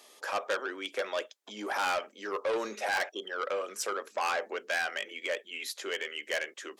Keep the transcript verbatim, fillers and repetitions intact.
Cup every weekend, like, you have your own tech and your own sort of vibe with them, and you get used to it, and you get into a